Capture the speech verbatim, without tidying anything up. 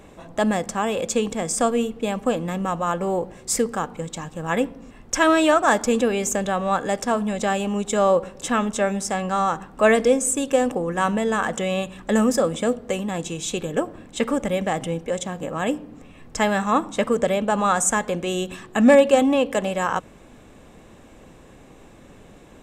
သတ်မှတ်ထားတဲ့အချိန်ထက်စောပြီးပြန်ဖွင့်နိုင်မှာပါလို့စုကပြောကြားခဲ့ပါတယ်။ထိုင်ဝမ်ယောဂထိန်းချုပ်ရေးစင်တာမှာလက်ထောက်ညွှန်ကြားရေးမှူးချုပ် Cham Jermson က quarantine စည်းကမ်းကိုလာမယ့်လအတွင်းအလုံးစုံရုပ်သိမ်းနိုင်ခြေရှိတယ်လို့ယခုသတင်းပတ်အတွင်းပြောကြားခဲ့ပါတယ်။ထိုင်ဝမ်ဟာယခုသတင်းပတ်မှာစတင်ပြီး American နဲ့ Canada